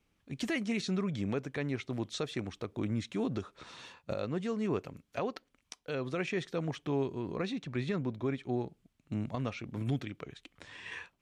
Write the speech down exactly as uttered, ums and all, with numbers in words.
Китай интересен другим. Это, конечно, вот совсем уж такой низкий отдых, но дело не в этом. А вот возвращаясь к тому, что российский президент будет говорить о, о нашей внутренней повестке.